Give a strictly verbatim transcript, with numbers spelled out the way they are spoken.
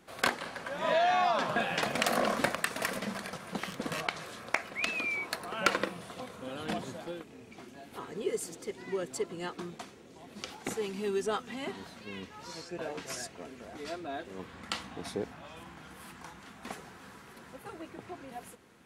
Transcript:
Oh, I knew this was tip worth tipping up and seeing who was up here. It's a good old scrunner. Yeah, that's it. I thought we could probably have some